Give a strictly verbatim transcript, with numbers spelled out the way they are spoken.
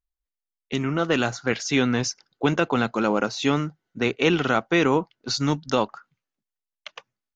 En una de las versiones cuenta con la colaboración de El rapero Snoop Dogg.